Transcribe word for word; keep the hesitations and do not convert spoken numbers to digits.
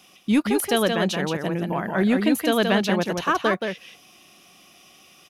You can, you can still adventure, adventure with a newborn, or you, or can, you can still adventure, adventure with a toddler. toddler.